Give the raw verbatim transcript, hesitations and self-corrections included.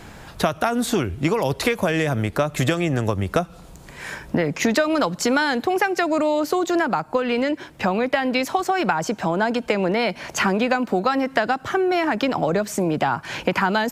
자, 딴술, 이걸 어떻게 관리합니까? 규정이 있는 겁니까? 네, 규정은 없지만 통상적으로 소주나 막걸리는 병을 딴 뒤 서서히 맛이 변하기 때문에 장기간 보관했다가 판매하긴 어렵습니다. 다만